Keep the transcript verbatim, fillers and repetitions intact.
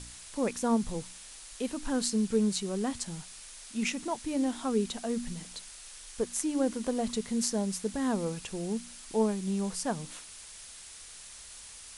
For example, if a person brings you a letter, you should not be in a hurry to open it, but see whether the letter concerns the bearer at all, or only yourself.